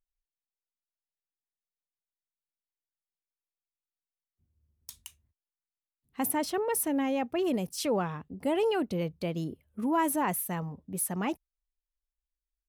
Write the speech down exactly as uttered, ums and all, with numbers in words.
Hasashen masana ya bayyana cewa garin yau da daddare ruwa za a samu bisa maki